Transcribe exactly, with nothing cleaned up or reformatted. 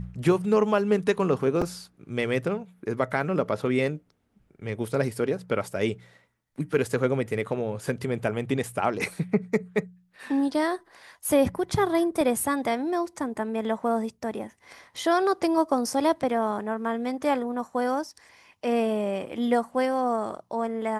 yo normalmente con los juegos me meto, es bacano, la paso bien, me gustan las historias, pero hasta ahí. Uy, pero este juego me tiene como sentimentalmente inestable. Mira, se escucha re interesante. A mí me gustan también los juegos de historias. Yo no tengo consola, pero normalmente algunos juegos eh, los juego o en la